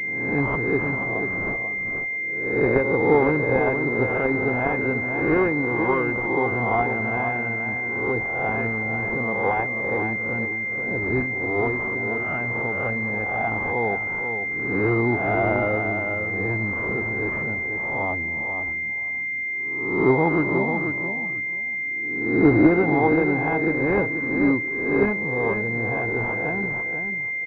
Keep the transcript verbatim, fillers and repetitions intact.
At the full impact of the phrase, imagine hearing the words spoken by a man with fangs in the black haze, and his voice in the Transylvania castle. You have insufficient funds. Robert, Robert, Robert. You've given more than you had to give. You spent more than you had to spend.